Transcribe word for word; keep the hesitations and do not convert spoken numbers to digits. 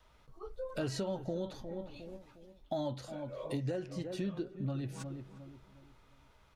Elle se rencontre entre et d'altitude dans les